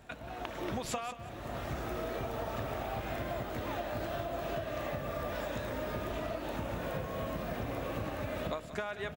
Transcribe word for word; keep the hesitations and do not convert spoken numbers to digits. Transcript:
مصاب. باسكال